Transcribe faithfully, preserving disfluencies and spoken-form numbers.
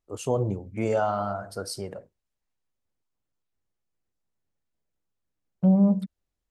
比如说纽约啊这些的。嗯，